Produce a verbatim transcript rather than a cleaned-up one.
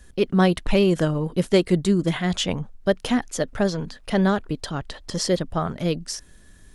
It might pay, though, if they could do the hatching, but cats at present cannot be taught to sit upon eggs.